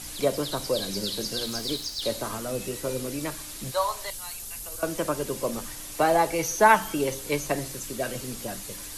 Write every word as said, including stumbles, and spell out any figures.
Ya tú estás fuera, y en el centro de Madrid, que estás al lado de Tirso de Molina, donde no hay un restaurante para que tú comas, para que sacies esa necesidad de hincharte.